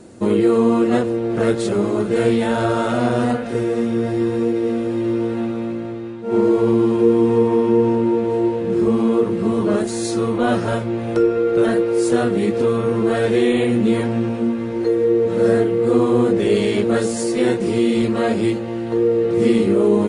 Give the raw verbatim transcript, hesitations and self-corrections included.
यो न प्रचोदयात्। ॐ भूर्भुवः सुवः तत्सवितुर्वरेण्यं भर्गो देवस्य धीमहि धियो